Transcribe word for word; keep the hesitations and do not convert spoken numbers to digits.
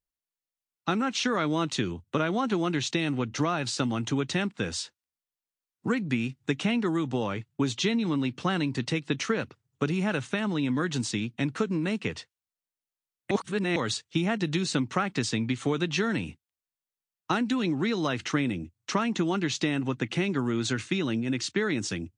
I'm not sure I want to, but I want to understand what drives someone to attempt this. Rigby, the kangaroo boy, was genuinely planning to take the trip, but he had a family emergency and couldn't make it. Of course, he had to do some practicing before the journey. I'm doing real-life training, trying to understand what the kangaroos are feeling and experiencing,